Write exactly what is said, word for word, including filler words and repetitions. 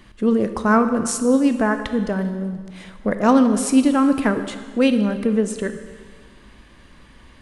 Julia Cloud went slowly back to the dining room, where Ellen was seated on the couch, waiting like a visitor.